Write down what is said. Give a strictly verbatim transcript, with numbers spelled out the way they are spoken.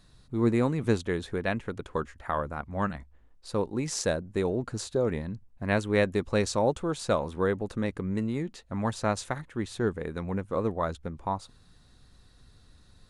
We were the only visitors who had entered the torture tower that morning, so at least said the old custodian, and as we had the place all to ourselves, were able to make a minute and more satisfactory survey than would have otherwise been possible.